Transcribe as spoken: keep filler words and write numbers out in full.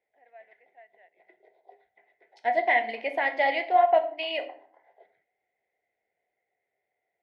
घर वालों के साथ जा रही हूँ। अच्छा फैमिली के साथ जा रही हो तो आप अपनी